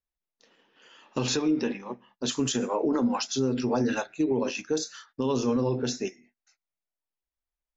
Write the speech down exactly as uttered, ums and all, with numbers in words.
Al seu interior es conserva una mostra de troballes arqueològiques de la zona del castell.